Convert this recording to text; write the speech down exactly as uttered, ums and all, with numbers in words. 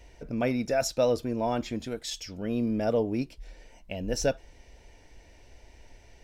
The mighty Decibel as we launch into Extreme Metal Week, and this episode